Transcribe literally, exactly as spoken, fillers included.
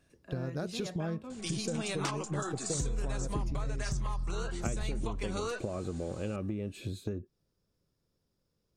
Uh, that's just my two cents. That's my brother, that's my blood. I certainly think it's plausible, and I'll be interested